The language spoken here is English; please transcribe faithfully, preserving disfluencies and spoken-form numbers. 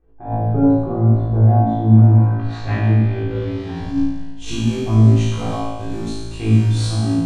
At first glance, perhaps a woman standing hand in hand, she knew Anushka, and it was the king's son.